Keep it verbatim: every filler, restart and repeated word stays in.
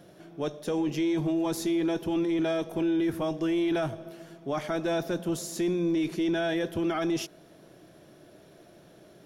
والتوجيه وسيلة إلى كل فضيلة، وحداثة السن كناية عن